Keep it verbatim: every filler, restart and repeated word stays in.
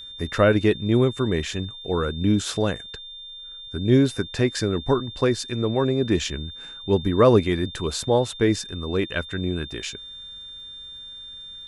They try to get new information or a new slant. The news that takes an important place in the morning edition will be relegated to a small space in the late afternoon edition.